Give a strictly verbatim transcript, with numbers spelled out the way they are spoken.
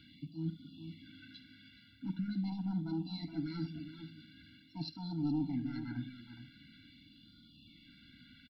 तो थोड़ी बहुत हम बनती है तो गैस सिस्टम जरूर कंट्रोल करें।